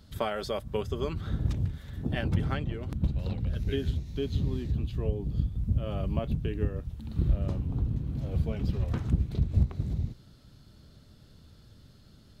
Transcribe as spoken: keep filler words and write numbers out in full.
Fires off both of them, and behind you, a dig digitally controlled, uh, much bigger um, uh, flamethrower.